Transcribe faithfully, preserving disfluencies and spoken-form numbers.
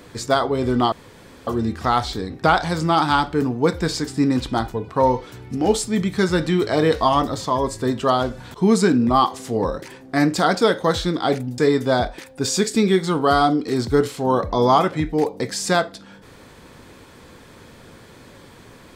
It's that way they're not really clashing. That has not happened with the sixteen inch MacBook Pro, mostly because I do edit on a solid state drive. Who is it not for? And to answer that question, I'd say that the sixteen gigs of RAM is good for a lot of people, except